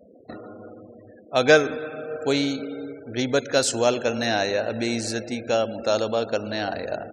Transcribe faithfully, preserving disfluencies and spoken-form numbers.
अगर कोई गीबत का सवाल करने आया, बेइज्जती का मुतालबा करने आया,